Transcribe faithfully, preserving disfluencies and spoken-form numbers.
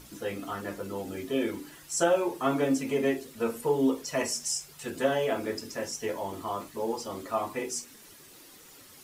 thing I never normally do. So I'm going to give it the full tests today. I'm going to test it on hard floors, on carpets.